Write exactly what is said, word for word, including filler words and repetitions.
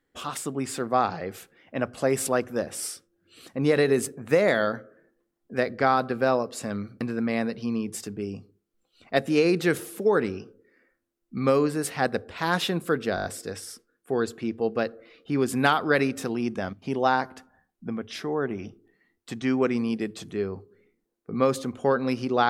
possibly survive in a place like this. And yet it is there that God develops him into the man that he needs to be. At the age of forty, Moses had the passion for justice for his people, but he was not ready to lead them. He lacked the maturity to do what he needed to do. But most importantly, he lacked